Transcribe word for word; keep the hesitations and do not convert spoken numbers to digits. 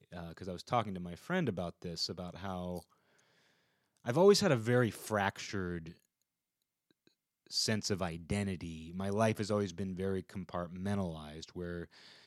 because uh, I was talking to my friend about this, about how I've always had a very fractured sense of identity. My life has always been very compartmentalized, where